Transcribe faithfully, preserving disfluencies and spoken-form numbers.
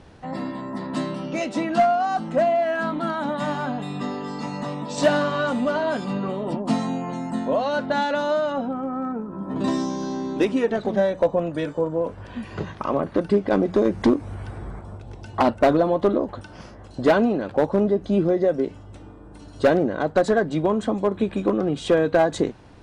que ci lo que ama সামান্য দেখি এটা কোথায় কখন বের করব। আমার তো ঠিক, আমি তো একটু আর পাগলা মতো লোক, জানি না কখন যে কি হয়ে যাবে জানি না। আর তাছাড়া জীবন সম্পর্কে কি কোনো নিশ্চয়তা আছে?